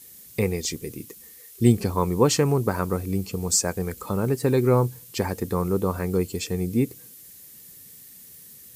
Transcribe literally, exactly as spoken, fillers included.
انرژی بدید. لینک هامی باشمون به همراه لینک مستقیم کانال تلگرام جهت دانلود آهنگایی که شنیدید